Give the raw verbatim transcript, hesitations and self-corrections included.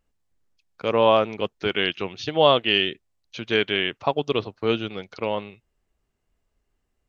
그러한 것들을 좀 심오하게 주제를 파고들어서 보여주는 그런